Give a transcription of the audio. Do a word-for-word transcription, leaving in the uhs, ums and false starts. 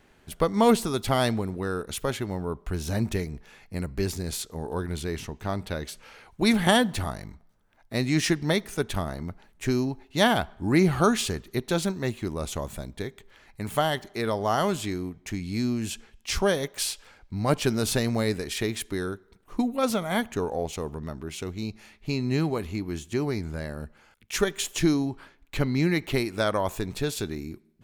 But most of the time when we're, especially when we're presenting in a business or organizational context, we've had time. And you should make the time to, yeah, rehearse it. It doesn't make you less authentic. In fact, it allows you to use tricks much in the same way that Shakespeare, who was an actor, also remembers. So he, he knew what he was doing there. Tricks to communicate that authenticity